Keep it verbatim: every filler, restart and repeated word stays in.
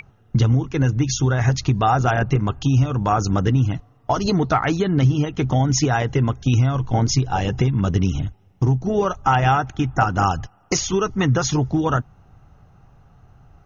जमहूर के नजदीक सूरह हज की बाज आयतें मक्की हैं और बाज मदनी हैं, और ये मुतअय्यन नहीं है कि कौन सी आयतें मक्की हैं और कौन सी आयतें मदनी हैं। रुकू और आयात की तादाद, इस सूरत में दस रुकू और